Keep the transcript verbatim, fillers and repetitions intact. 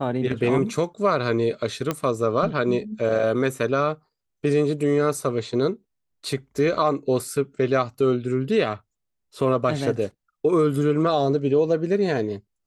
Tarihi Ya bir benim an. çok var, hani aşırı fazla var. Hani e, mesela Birinci Dünya Savaşı'nın çıktığı an o Sırp veliahtı öldürüldü ya, sonra başladı. Evet. O öldürülme anı bile olabilir yani.